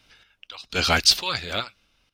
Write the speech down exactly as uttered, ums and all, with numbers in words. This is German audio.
Doch bereits vorher